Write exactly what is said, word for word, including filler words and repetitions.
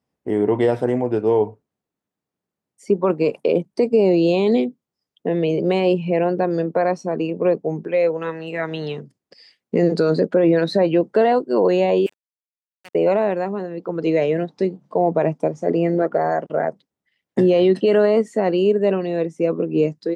Yo creo que ya salimos de todo. Sí, porque este que viene, a mí me dijeron también para salir porque cumple una amiga mía. Entonces, pero yo no sé, yo creo que voy a ir. Te digo la verdad, cuando como te digo, ya yo no estoy como para estar saliendo a cada rato. Y ya yo quiero es salir de la universidad porque ya estoy